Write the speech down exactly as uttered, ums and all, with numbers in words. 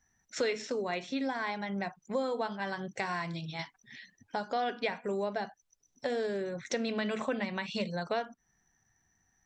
สวยๆที่ลายมันแบบเวอร์วังอลังการอย่างเงี้ยแล้วก็อยากรู้ว่าแบบเออจะมีมนุษย์คนไหนมาเห็นแล้วก็